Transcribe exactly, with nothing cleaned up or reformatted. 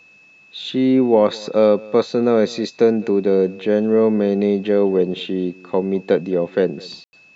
she was a personal assistant to the general manager when she committed the offence